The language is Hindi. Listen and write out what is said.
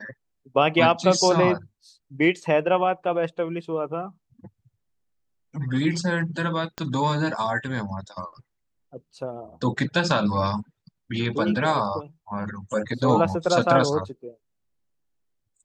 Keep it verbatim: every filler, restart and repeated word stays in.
बाकी आपका कॉलेज पच्चीस साल। बीट्स हैदराबाद कब एस्टेब्लिश हुआ था? बीट्स हैदराबाद तो दो हज़ार आठ में हुआ था। अच्छा। तो कितना साल हुआ? ये ठीक पंद्रह है, उसको और ऊपर के दो, सोलह सत्रह सत्रह साल हो साल। चुके हैं।